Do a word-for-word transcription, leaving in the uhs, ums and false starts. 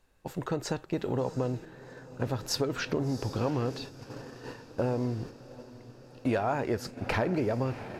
auf ein Konzert geht oder ob man einfach zwölf Stunden Programm hat. Ähm, ja, jetzt kein Gejammer,